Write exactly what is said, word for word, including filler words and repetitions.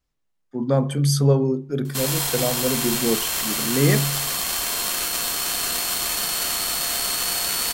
Buradan tüm Slav ırkına da selamları bir borç duyuyorum. Neyi?